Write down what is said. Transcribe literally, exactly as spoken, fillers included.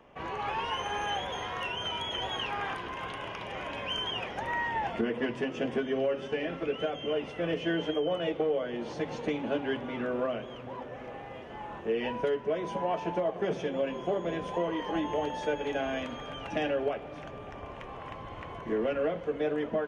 Direct your attention to the award stand for the top place finishers in the one A boys sixteen hundred meter run. In third place from Ouachita Christian, running four minutes forty-three point seven nine, Tanner White. Your runner-up from Metairie Park.